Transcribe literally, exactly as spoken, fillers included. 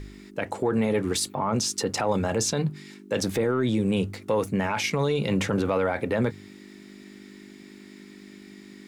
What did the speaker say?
that coordinated response to telemedicine that's very unique, both nationally in terms of other academic